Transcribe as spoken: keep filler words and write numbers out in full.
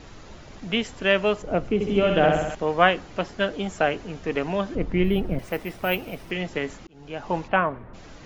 These travel aficionados provide personal insight into the most appealing and satisfying experiences in their hometown.